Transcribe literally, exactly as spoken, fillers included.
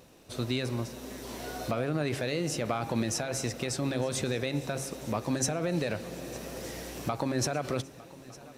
Sus diezmos. Va a haber una diferencia, va a comenzar, si es que es un negocio de ventas, va a comenzar a vender, va a comenzar a prosperar.